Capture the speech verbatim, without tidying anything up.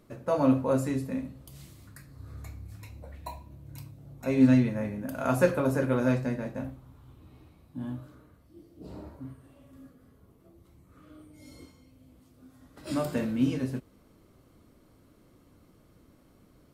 Tómalo, pues así, este. Ahí viene, ahí viene, ahí viene. Acércala, acércala, ahí está, ahí está, ahí está. No te mires.